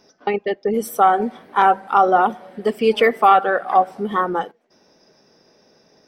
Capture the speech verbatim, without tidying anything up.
Pointed to his son Abd Allah, the future father of Muhammad.